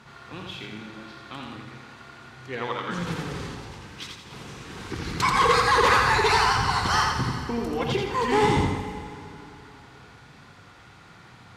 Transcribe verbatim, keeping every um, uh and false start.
Don't shoot me. I don't like it. Yeah, whatever. What'd you do?